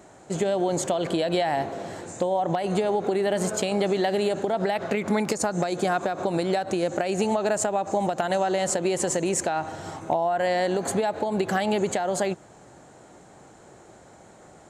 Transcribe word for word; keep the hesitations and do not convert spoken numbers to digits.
जो है वो इंस्टॉल किया गया है। तो और बाइक जो है वो पूरी तरह से चेंज अभी लग रही है, पूरा ब्लैक ट्रीटमेंट के साथ बाइक यहाँ पे आपको मिल जाती है। प्राइसिंग वगैरह सब आपको हम बताने वाले हैं, सभी एसेसरीज़ का, और लुक्स भी आपको हम दिखाएंगे भी चारों साइड।